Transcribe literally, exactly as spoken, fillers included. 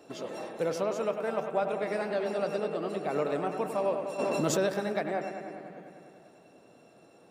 Pero solo se los creen los cuatro que quedan ya viendo la tele autonómica. Los demás, por favor, no se dejen engañar.